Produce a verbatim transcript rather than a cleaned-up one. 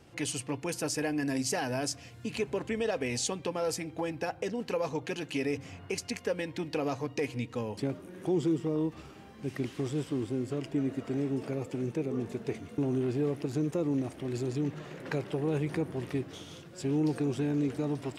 que sus propuestas serán analizadas y que por primera vez son tomadas en cuenta en un trabajo que requiere estrictamente un trabajo técnico. Se ha consensuado de que el proceso censal tiene que tener un carácter enteramente técnico. La universidad va a presentar una actualización cartográfica porque, según lo que nos han indicado, pues